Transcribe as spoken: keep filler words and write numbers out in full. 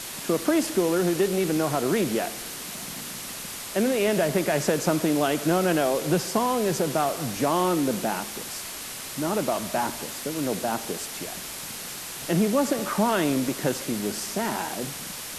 to a preschooler who didn't even know how to read yet. And in the end, I think I said something like, no, no, no, the song is about John the Baptist, not about Baptists. There were no Baptists yet. And he wasn't crying because he was sad.